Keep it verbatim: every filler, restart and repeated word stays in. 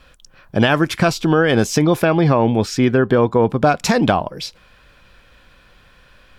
An average customer in a single-family home will see their bill go up about ten dollars.